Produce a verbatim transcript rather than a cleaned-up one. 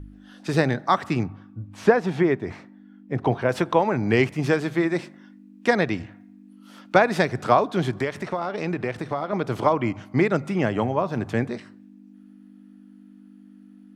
Ze zijn in achttien zesenveertig in het congres gekomen, in negentien zesenveertig Kennedy. Beiden zijn getrouwd toen ze dertig waren, in de dertig waren, met een vrouw die meer dan tien jaar jonger was, in de twintig.